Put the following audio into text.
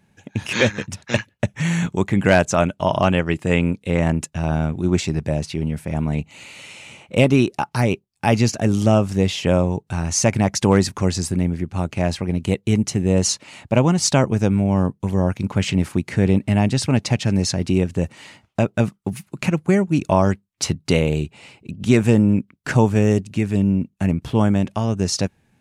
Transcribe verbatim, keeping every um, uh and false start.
Good. Well, congrats on on everything, and uh, we wish you the best, you and your family. Andy, I I just I love this show. Uh, Second Act Stories, of course, is the name of your podcast. We're going to get into this, but I want to start with a more overarching question, if we could, and, and I just want to touch on this idea of the of, of, of kind of where we are today, given COVID, given unemployment, all of this stuff.